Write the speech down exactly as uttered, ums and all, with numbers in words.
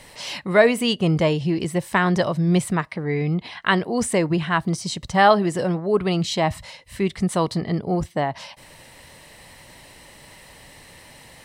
Rose Egande, who is the founder of Miss Macaroon. And also we have Natisha Patel, who is an award-winning chef, food consultant and author.